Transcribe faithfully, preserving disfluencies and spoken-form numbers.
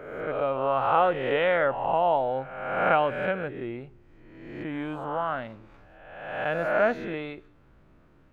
Well, how dare Paul tell Timothy to use wine? And especially